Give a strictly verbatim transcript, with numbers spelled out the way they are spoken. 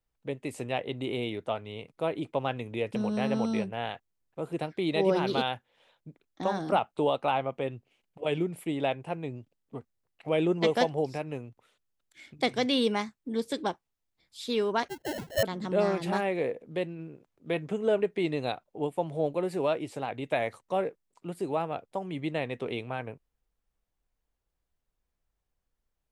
เป็นติดสัญญา เอ็น ดี เอ ออยู่ตอนนี้ก็อีกประมาณหนึ่งเดือนจะอืหมดน่าจะหมดเดือนหน้ามก็คือทั้งปีโอ้เนะที่ผ่านมา ยอย่างนี้อีกอ่าต้องปรับตัวกลายมาเป็นวัยรุ่นฟรีแลนซ์ท่านหนึ่งวัยรุ่น แต่ work ก็ from home ท่านหนึ่งอืแต่มก็ดีไหมรู้สึกแบบชิลป่ะการเออทำงานใช่ป่ะเป็นเป็นเพิ่งเริ่มได้ปีหนึ่งอะ work from home ก็รู้สึกว่าอิสระดีแต่ก็รู้สึกว่าต้องมีวินัยในตัวเองมากหนึ่ง